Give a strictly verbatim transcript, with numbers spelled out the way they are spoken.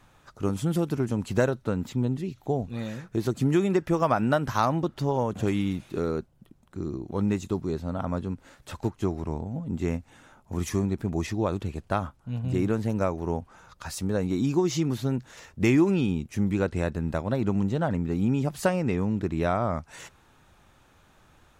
그런 순서들을 좀 기다렸던 측면들이 있고 네. 그래서 김종인 대표가 만난 다음부터 저희 어, 그 원내 지도부에서는 아마 좀 적극적으로 이제 우리 주호영 대표 모시고 와도 되겠다. 음흠. 이제 이런 생각으로 갔습니다. 이제 이것이 무슨 내용이 준비가 돼야 된다거나 이런 문제는 아닙니다. 이미 협상의 내용들이야